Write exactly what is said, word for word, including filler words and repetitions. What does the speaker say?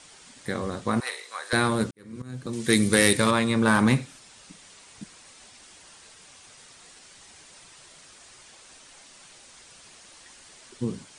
kiểu là quan hệ ngoại giao rồi kiếm công trình về cho anh em làm ấy. Ui,